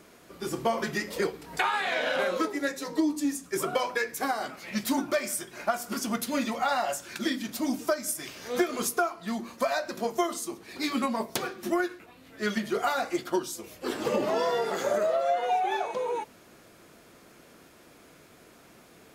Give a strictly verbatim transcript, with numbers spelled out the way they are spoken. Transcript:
is about to get killed. Damn! Now looking at your Gucci's is about that time. You too basic. I spit it between your eyes, leave you too facing. Then I'ma stop you for acting perversive. Even though my footprint, it'll leave your eye in cursive.